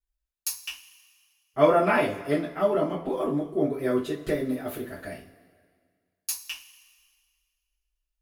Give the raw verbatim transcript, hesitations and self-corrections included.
Aora Nile en aora mabor mokwongo e aoche te ne Afrika kae.